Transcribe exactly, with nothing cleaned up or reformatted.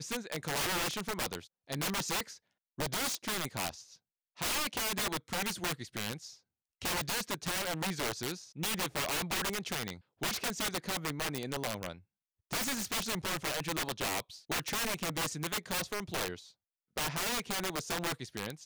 and collaboration from others. And number six, reduce training costs. Hiring a candidate with previous work experience can reduce the time and resources needed for onboarding and training, which can save the company money in the long run. This is especially important for entry-level jobs, where training can be a significant cost for employers. By hiring a candidate with some work experience,